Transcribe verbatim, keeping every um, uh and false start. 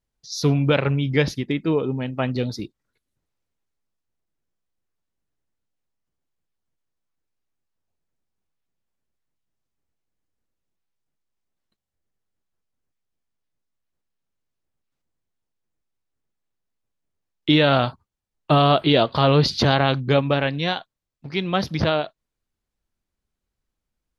sumber migas gitu itu lumayan panjang sih. Iya, eh, iya kalau secara gambarannya mungkin Mas bisa